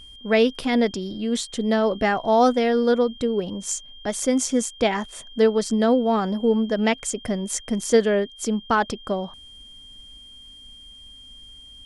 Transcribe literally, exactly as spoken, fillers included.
Ray Kennedy used to know about all their little doings, but since his death, there was no one whom the Mexicans considered simpático.